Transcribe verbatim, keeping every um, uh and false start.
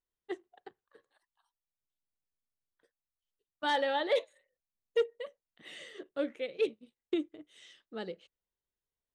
Vale, vale. Ok. Vale.